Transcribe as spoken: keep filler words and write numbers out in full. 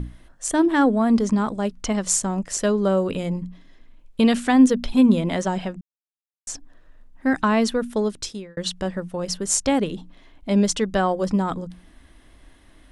Somehow one does not like to have sunk so low in, in a friend's opinion as I have. Her eyes were full of tears, but her voice was steady, and Mister Bell was not looking.